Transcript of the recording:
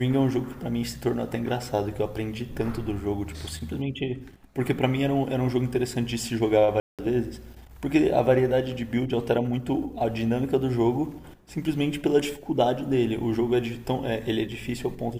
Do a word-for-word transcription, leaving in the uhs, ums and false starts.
Ring é um jogo que pra mim se tornou até engraçado, que eu aprendi tanto do jogo, tipo, simplesmente... Porque pra mim era um, era um jogo interessante de se jogar várias vezes, porque a variedade de build altera muito a dinâmica do jogo, simplesmente pela dificuldade dele. O jogo é, de tão, é, ele é difícil ao ponto